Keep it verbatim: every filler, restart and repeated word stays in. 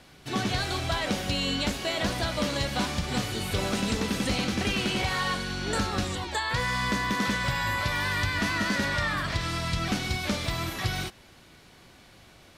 Olhando para o fim, a esperança vou levar. Nosso sonho sempre irá nos juntar.